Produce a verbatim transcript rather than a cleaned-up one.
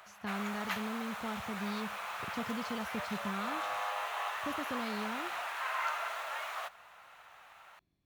standard, non mi importa di ciò che dice la società. Questa sono io.